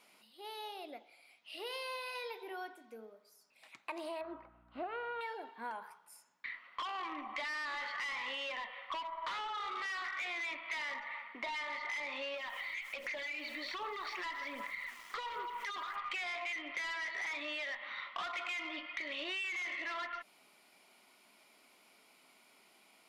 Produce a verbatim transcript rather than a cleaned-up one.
hele, hele grote doos. En die hangt heel hard. Kom, dames en heren, kom allemaal in de tent. Dames en heren, ik zal u iets bijzonders laten zien. Kom toch kijken, dames en heren, wat ik in die hele grote